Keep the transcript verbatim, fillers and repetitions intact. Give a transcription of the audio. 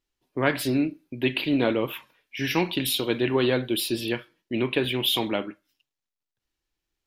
Wagzin déclina l'offre, jugeant qu'il serait déloyal de saisir une occasion semblable.